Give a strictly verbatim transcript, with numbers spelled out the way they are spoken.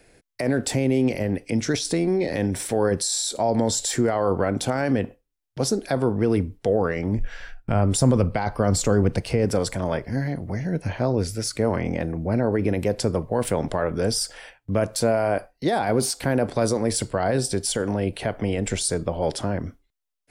entertaining and interesting. And for its almost two hour runtime, it wasn't ever really boring. Um, some of the background story with the kids, I was kind of like, all right, where the hell is this going? And when are we going to get to the war film part of this? But uh, yeah, I was kind of pleasantly surprised. It certainly kept me interested the whole time.